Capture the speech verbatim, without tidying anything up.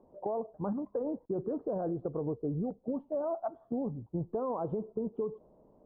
colo, mas não tem. Eu tenho que ser realista para vocês. E o custo é absurdo. Então, a gente tem que